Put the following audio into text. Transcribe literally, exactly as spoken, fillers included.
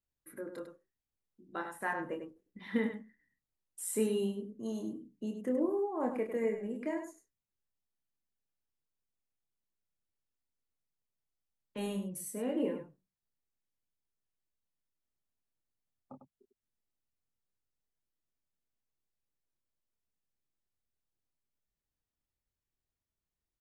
Fruto bastante. Sí, ¿y, y tú a qué te dedicas? ¿En serio?